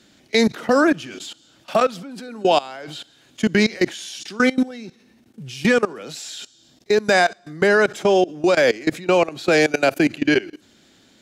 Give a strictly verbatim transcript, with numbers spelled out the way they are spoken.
encourages husbands and wives to be extremely generous in that marital way, if you know what I'm saying, and I think you do.